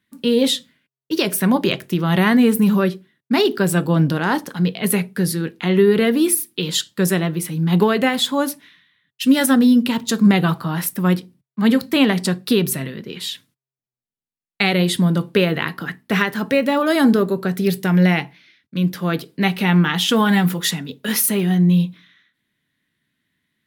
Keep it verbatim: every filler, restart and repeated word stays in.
és igyekszem objektívan ránézni, hogy melyik az a gondolat, ami ezek közül előre visz, és közelebb visz egy megoldáshoz, és mi az, ami inkább csak megakaszt, vagy mondjuk tényleg csak képzelődés. Erre is mondok példákat. Tehát, ha például olyan dolgokat írtam le, mint hogy nekem már soha nem fog semmi összejönni,